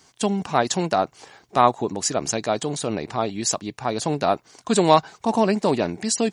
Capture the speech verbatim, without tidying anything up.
宗派衝突，包括穆斯林世界中遜尼派與什葉派嘅衝突。佢仲話各國領導人必須